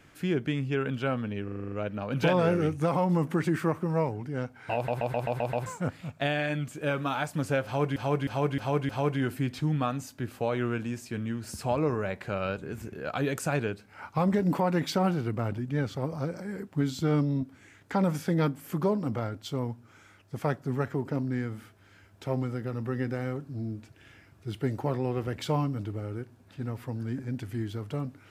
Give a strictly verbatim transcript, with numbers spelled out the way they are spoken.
feel being here in Germany right now? In January? Well, uh, the home of British rock and roll, yeah. And um, I asked myself, how do how do how do how do how do you feel two months before you release your new solo record? Is, are you excited? I'm getting quite excited about it. Yes, I, I, it was um, kind of a thing I'd forgotten about. So the fact the record company have told me they're going to bring it out, and there's been quite a lot of excitement about it, you know, from the interviews I've done.